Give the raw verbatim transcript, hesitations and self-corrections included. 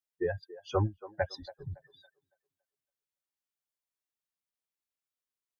son persistentes.